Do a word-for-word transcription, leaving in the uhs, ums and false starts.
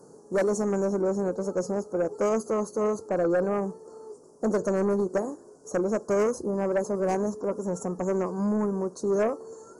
Ya les he mandado saludos en otras ocasiones, pero a todos, todos, todos, para ya no entretenerme ahorita. Saludos a todos y un abrazo grande. Espero que se me estén pasando muy, muy chido.